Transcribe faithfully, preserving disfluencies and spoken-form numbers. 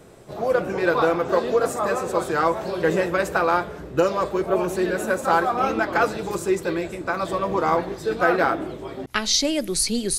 Procura a primeira-dama, procura assistência social, que a gente vai estar lá dando o apoio para vocês necessário. E na casa de vocês também, quem está na zona rural, está ilhado. A cheia dos rios